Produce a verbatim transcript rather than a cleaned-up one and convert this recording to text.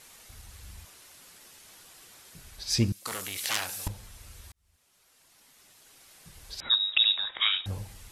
sincronizado.